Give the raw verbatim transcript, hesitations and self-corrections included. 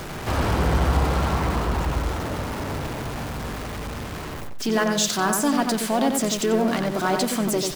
Die lange Straße hatte vor der Zerstörung eine Breite von sechzig